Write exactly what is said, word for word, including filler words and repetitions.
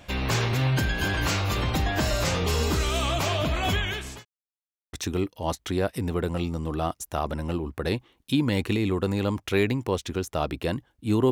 Portugal, Austria എന്നിവിടങ്ങളിൽ നിന്നുള്ള സ്ഥാപനങ്ങൾ ഉൾപ്പെടെ ഈ മേഖലയിലുടനീളം ട്രേഡിംഗ് പോസ്റ്റുകൾ സ്ഥാപിക്കാൻ യൂറോപ്യൻ